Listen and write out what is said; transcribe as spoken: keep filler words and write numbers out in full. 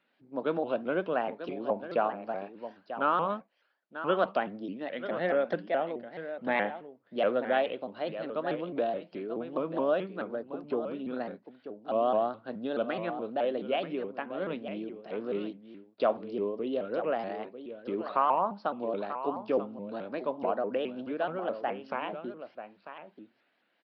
một cái mô hình nó rất là kiểu vòng tròn và nó nó rất là toàn diện. Em cảm thấy rất là thích cái đó luôn. Mà dạo gần đây em còn thấy thêm có mấy vấn đề kiểu mới mới mà về côn trùng, ví dụ như là ờ, hình như là mấy năm gần đây là giá dừa tăng rất là nhiều, tại vì trồng dừa bây giờ rất là kiểu khó, xong rồi là côn trùng mà mấy con bọ đầu đen dưới đó rất là tàn phá.